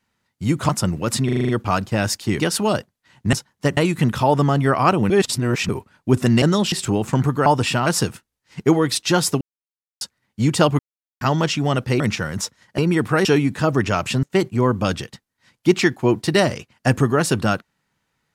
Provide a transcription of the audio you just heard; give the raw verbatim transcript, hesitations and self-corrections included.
You comment on what's in your podcast queue. Guess what? Now that now you can call them on your auto and listener show with the Nano tool from Progressive. The Progressive. It works just the way it is. You tell Progressive how much you want to pay for insurance, aim your price, show you coverage options fit your budget. Get your quote today at progressive dot com.